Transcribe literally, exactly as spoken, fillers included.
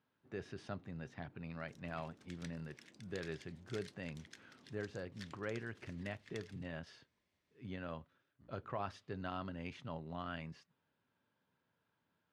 This is something that's happening right now, even in the, that is a good thing. There's a greater connectiveness, you know, across denominational lines.